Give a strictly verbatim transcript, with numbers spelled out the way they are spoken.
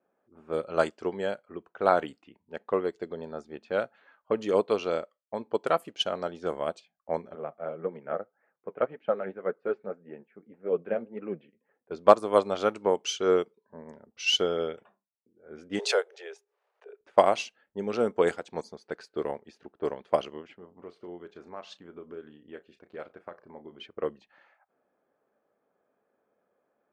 w Lightroomie lub Clarity, jakkolwiek tego nie nazwiecie. Chodzi o to, że on potrafi przeanalizować, on, Luminar, potrafi przeanalizować, co jest na zdjęciu i wyodrębni ludzi. To jest bardzo ważna rzecz, bo przy, przy zdjęciach, gdzie jest twarz, nie możemy pojechać mocno z teksturą i strukturą twarzy, bo byśmy po prostu, wiecie, zmarszczki wydobyli i jakieś takie artefakty mogłyby się porobić.